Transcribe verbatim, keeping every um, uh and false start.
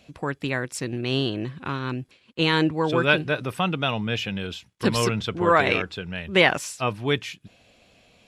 support the arts in Maine. Um, and we're so working. So that, that, the fundamental mission is promote and support right. the arts in Maine. Yes. Of which